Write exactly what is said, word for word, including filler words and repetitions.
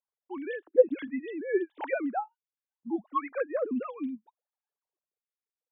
오늘의 스페셜 디제이를 소개합니다. 목소리까지 아름다운